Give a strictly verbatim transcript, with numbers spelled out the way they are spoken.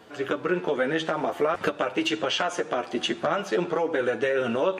Adică Brâncovenești am aflat că participă șase participanți în probele de înot.